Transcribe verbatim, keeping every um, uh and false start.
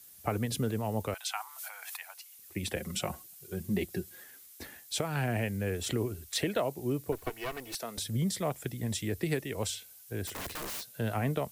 parlamentsmedlemmer om at gøre det samme. Det har de fleste af dem så nægtet. Så har han slået teltet op ude på premierministerens vinslot, fordi han siger, at det her det er også slotets ejendom.